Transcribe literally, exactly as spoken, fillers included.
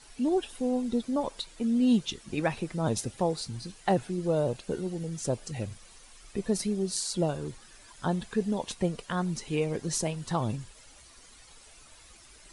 Lord Fawn did not immediately recognise the falseness of every word that the woman said to him, because he was slow, and could not think and hear at the same time.